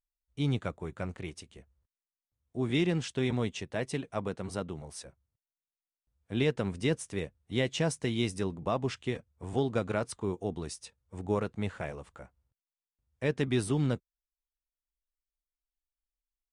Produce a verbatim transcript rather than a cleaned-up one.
И никакой конкретики. Уверен, что и мой читатель об этом задумался. Летом в детстве я часто ездил к бабушке в Волгоградскую область, в город Михайловка. Это безумно